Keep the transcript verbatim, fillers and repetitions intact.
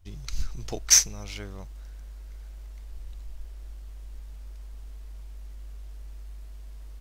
boks na żywo.